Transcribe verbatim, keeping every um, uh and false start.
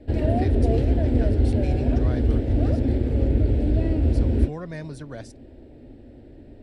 fifteen because of speeding driver in this neighborhood. So a Florida man was arrested.